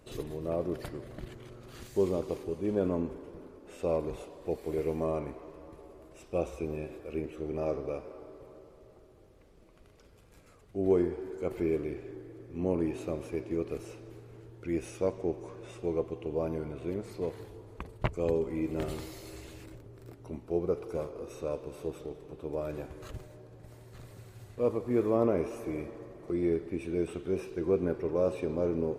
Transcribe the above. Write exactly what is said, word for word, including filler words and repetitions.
sam u naručju, poznata pod imenom Salus Populi Romani, spasenje rimskog naroda. U ovoj kapeli moli sam Sveti Otac prije svakog svoga putovanja u inozemstvo, kao i na povratka sa apostolskog putovanja. Papa Pio dvanaesti, koji je tisuću devetsto pedesete. godine proglasio Marinu